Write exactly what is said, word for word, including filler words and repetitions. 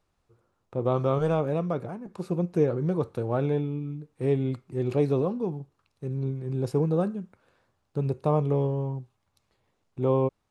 Para, para mí era- eran bacanes, pues suponte, a mí me costó igual el, el, el Rey Dodongo, po, en, en la segunda dungeon, donde estaban los,